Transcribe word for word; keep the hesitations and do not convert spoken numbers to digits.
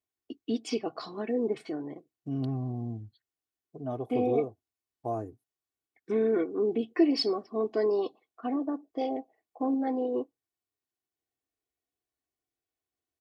い位置が変わるんですよね。うーん、なるほでど。はい。うん、うん、びっくりします、ほんとに。体ってこんなに